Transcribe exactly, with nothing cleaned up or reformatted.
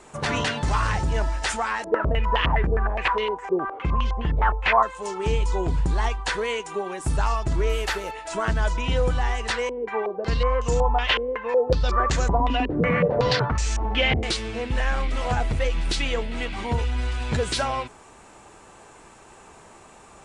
B Y M, try them and die when I said so. Weezy F R for ego, like Prego, it's all gravy. Tryna build like Lego, the Lego, my ego, with the breakfast on the table. Yeah, and I don't know how fake feel, nigga, cause all